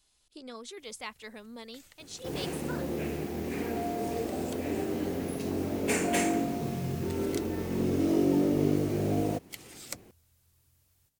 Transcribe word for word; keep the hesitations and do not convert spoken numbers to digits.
He knows you're just after her money, and she makes fun.